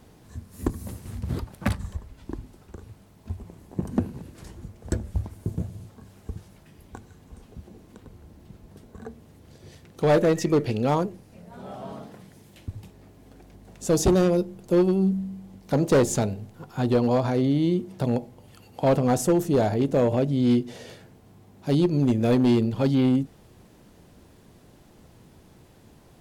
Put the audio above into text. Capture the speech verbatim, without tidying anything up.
各位弟兄姊妹平安。首先咧，我都感謝神啊，讓我喺同我同阿 Sophia 喺度可以喺呢五年裏面可以